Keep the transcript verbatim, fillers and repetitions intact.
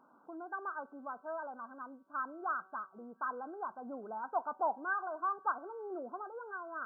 คุณไม่ต้องมาเอากิฟต์วอเชอร์อะไรมาทั้งนั้นฉันอยากจะรีฟันและไม่อยากจะอยู่แล้วสกปรกมากเลยห้องปล่อยให้มันมีหนูเข้ามาได้ยังไงอ่ะ